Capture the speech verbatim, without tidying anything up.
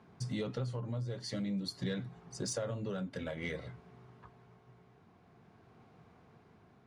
y otras formas de acción industrial cesaron durante la guerra.